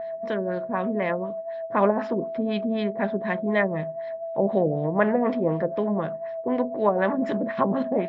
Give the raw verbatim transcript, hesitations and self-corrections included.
เจอคราวที่แล้ว คราวล่าสุดที่ ที่ครั้งสุดท้ายที่นั่งอะ โอ้โฮ มานั่งเถียงกับตุ้มอะ ตุ้มก็กลัวแล้วมันจะมาทำ อะไร